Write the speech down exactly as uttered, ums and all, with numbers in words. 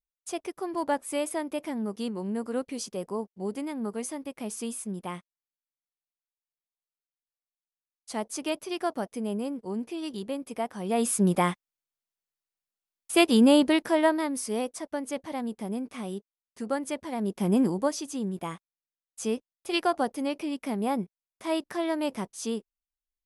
체크 콤보 박스의 선택 항목이 목록으로 표시되고 모든 항목을 선택할 수 있습니다. 좌측의 트리거 버튼에는 온클릭 이벤트가 걸려 있습니다. Set Enable Column 함수의 첫 번째 파라미터는 타입, 두 번째 파라미터는 오버시즈입니다. 즉, 트리거 버튼을 클릭하면 타입 컬럼의 값이